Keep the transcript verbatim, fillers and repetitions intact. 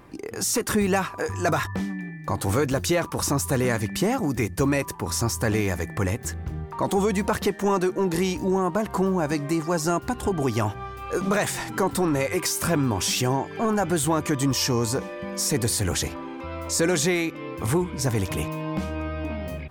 Cette rue-là, euh, là-bas. Quand on veut de la pierre pour s'installer avec Pierre ou des tomates pour s'installer avec Paulette. Quand on veut du parquet-point de Hongrie ou un balcon avec des voisins pas trop bruyants. Euh, bref, quand on est extrêmement chiant, on n'a besoin que d'une chose, c'est de se loger. Se loger, vous avez les clés.